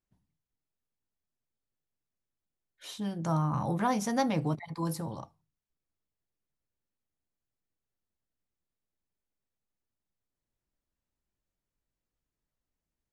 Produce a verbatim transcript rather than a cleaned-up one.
是的，我不知道你现在在美国待多久了。